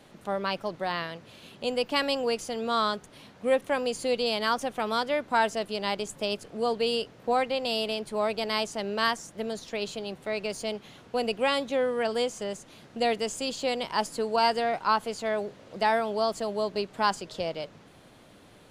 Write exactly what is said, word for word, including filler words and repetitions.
for Michael Brown. In the coming weeks and months, groups from Missouri and also from other parts of the United States will be coordinating to organize a mass demonstration in Ferguson when the grand jury releases their decision as to whether Officer Darren Wilson will be prosecuted.